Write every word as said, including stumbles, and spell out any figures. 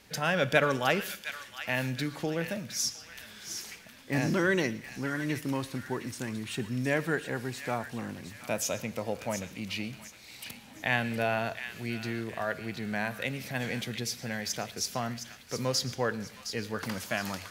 time, a better life, and do cooler things. And, and learning. Learning is the most important thing. You should never, ever stop learning. That's, I think, the whole point of E G. And uh, we do art, we do math. Any kind of interdisciplinary stuff is fun, but most important is working with family.